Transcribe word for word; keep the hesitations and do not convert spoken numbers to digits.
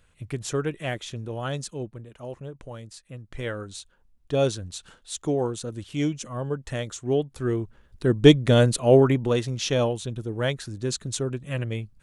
In concerted action, the lines opened at alternate points in pairs. Dozens, scores of the huge armored tanks rolled through, their big guns already blazing shells into the ranks of the disconcerted enemy.